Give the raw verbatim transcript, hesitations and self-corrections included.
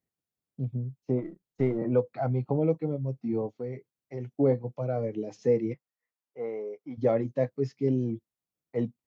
Ujú. Sí, sí, lo a mí como lo que me motivó fue el juego para ver la serie, eh, y ya ahorita, pues, que el el